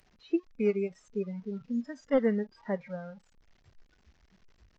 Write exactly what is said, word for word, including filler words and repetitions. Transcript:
The chief beauty of Steventon consisted in its hedgerows.